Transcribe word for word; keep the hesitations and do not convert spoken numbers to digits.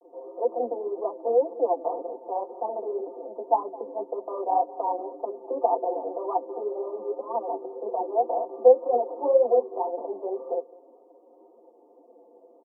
It can be recreational boating, so if somebody decides to take their boat out from some scuba and go up to the Lindsay Valley at the Scuba River, they can carry with them invasive